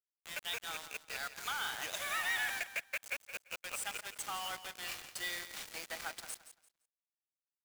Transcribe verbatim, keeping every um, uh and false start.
they don't, they're mine. But some of the taller women do need to have to